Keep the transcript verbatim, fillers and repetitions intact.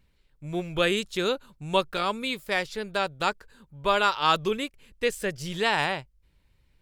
मुंबई च मकामी फैशन दा दक्ख बड़ा आधुनिक ते सजीला ऐ।